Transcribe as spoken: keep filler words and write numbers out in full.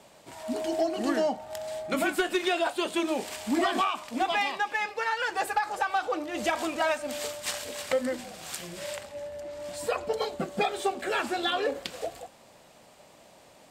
Nous trouvons, nous trouvons. Nous faisons cette irrigation sur nous. Oui, papa. Nous payons, nous payons. C'est pas comme ça que nous avons traversé. Ça pour mon permission craser là, oui.